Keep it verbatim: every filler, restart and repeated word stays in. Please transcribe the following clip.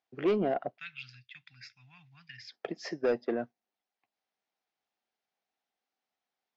а также за теплые слова в адрес председателя.